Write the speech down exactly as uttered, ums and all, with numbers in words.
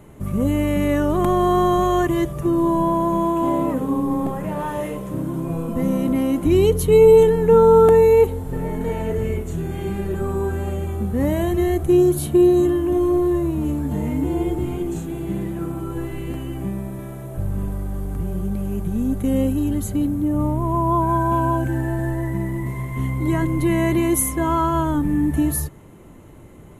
Creore tuo, benedici Lui, benedici Lui, benedici Lui, benedici Lui. Benedite il Signore, gli angeli e santi